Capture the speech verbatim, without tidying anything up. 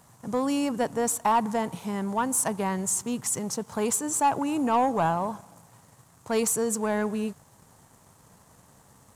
I believe that this Advent hymn once again speaks into places that we know well, places where we